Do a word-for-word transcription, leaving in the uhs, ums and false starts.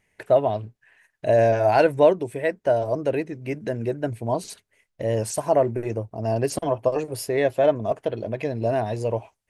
طبعا. آه عارف برضو في حته اندر ريتد جدا جدا في مصر، آه الصحراء البيضاء. انا لسه ما رحتهاش، بس هي فعلا من اكتر الاماكن اللي انا عايز اروحها.